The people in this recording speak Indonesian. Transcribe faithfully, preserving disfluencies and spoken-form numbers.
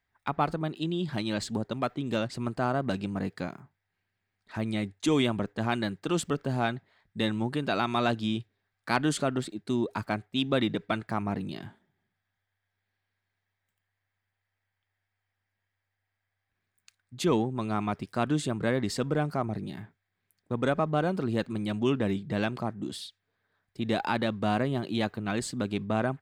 Apartemen ini hanyalah sebuah tempat tinggal sementara bagi mereka. Hanya Joe yang bertahan dan terus bertahan, dan mungkin tak lama lagi kardus-kardus itu akan tiba di depan kamarnya. Joe mengamati kardus yang berada di seberang kamarnya. Beberapa barang terlihat menyembul dari dalam kardus. Tidak ada barang yang ia kenali sebagai barang